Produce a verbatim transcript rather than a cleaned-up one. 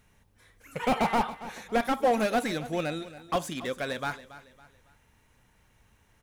แล้วกระโปรงเธอก็สีชมพูนั้นเอาสีเดียวกันเลยปะ